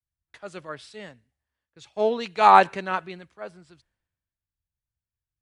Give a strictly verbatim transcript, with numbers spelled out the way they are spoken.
because of our sin. Because holy God cannot be in the presence of sin.